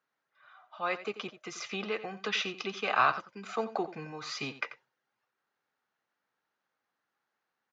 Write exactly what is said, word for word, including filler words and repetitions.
Heute gibt es viele unterschiedliche Arten von Guggenmusik.